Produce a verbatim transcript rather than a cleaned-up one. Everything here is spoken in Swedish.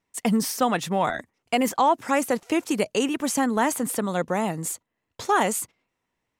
and so much more. And is all priced at fifty to eighty percent less than similar brands. Plus,